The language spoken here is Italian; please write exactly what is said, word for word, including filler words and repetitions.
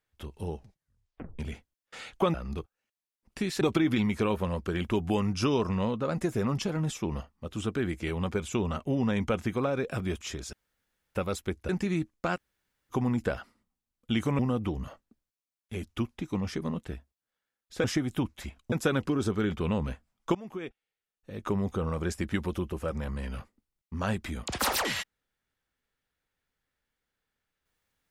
Oh, quando ti aprivi il microfono per il tuo buongiorno, davanti a te non c'era nessuno, ma tu sapevi che una persona, una in particolare, avevi accesa. Stava aspettando. Sentivi parte comunità, li conoscevi uno ad uno, e tutti conoscevano te. Conoscevi tutti, senza neppure sapere il tuo nome. Comunque, e comunque non avresti più potuto farne a meno. Mai più.